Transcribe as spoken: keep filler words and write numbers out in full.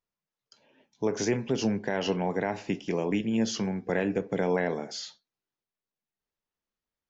L'exemple és un cas on el gràfic i la línia són un parell de paral·leles.